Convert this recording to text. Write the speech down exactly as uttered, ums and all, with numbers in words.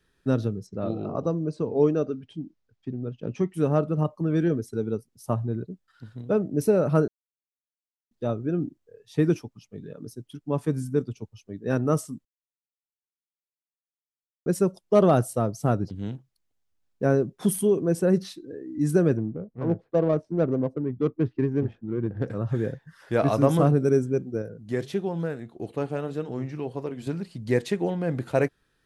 Sinerce mesela abi. Oo. Adam mesela oynadı bütün filmler. Yani çok güzel. Harbiden hakkını veriyor mesela biraz sahnelerin. Hı hı. Ben mesela hani ya benim şey de çok hoşuma gidiyor. Ya. Mesela Türk mafya dizileri de çok hoşuma gidiyor. Yani nasıl mesela Kurtlar Vadisi abi sadece. Hı hı. Yani Pusu mesela hiç e, izlemedim be. Ama Evet. Kurtlar Vadisi'ni nereden bakıyorum dört beş kere izlemişimdir öyle diyeyim sana abi ya. Ya Bütün adamın sahneler ezberimde yani. gerçek olmayan Oktay Kaynarca'nın oyunculuğu o kadar güzeldir ki gerçek olmayan bir karakter